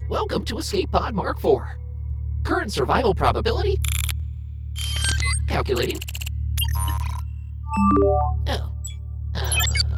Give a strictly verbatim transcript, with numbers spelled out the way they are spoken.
Welcome to Escape Pod Mark four. Current survival probability? Calculating. Oh. Uh.